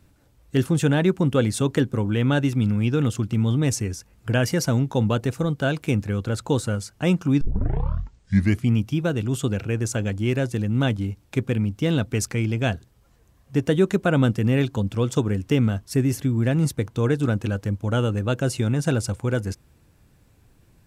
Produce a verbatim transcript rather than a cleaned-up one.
El funcionario puntualizó que el problema ha disminuido en los últimos meses, gracias a un combate frontal que, entre otras cosas, ha incluido y definitiva del uso de redes agalleras del enmalle que permitían la pesca ilegal. Detalló que para mantener el control sobre el tema, se distribuirán inspectores durante la temporada de vacaciones a las afueras de